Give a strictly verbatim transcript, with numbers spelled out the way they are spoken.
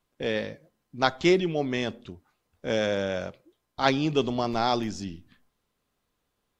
é, naquele momento, é, ainda numa análise